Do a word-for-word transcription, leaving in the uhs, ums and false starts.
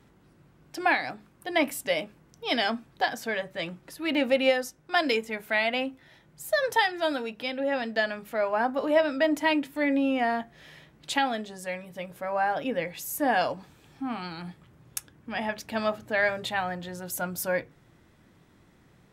tomorrow, the next day, you know, that sort of thing. Because we do videos Monday through Friday. Sometimes on the weekend. We haven't done them for a while, but we haven't been tagged for any uh, challenges or anything for a while either. So, hmm, might have to come up with our own challenges of some sort.